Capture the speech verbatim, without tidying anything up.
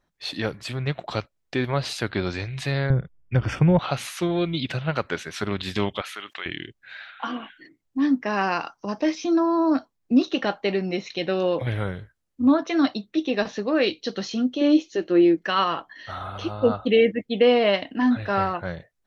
しいや、自分猫飼ってましたけど、全然、なんかその発想に至らなかったですね。それを自動化するという。あ、なんか、私のにひき飼ってるんですけど、はいはい。そのうちのいっぴきがすごいちょっと神経質というか、結構あ綺麗好きで、なあ、はいはいんか、はい。